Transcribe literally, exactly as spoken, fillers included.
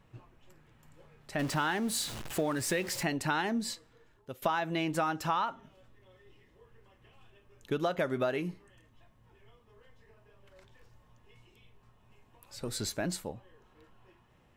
ten times. Four and a six, ten times. The five names on top. Good luck, everybody. So suspenseful.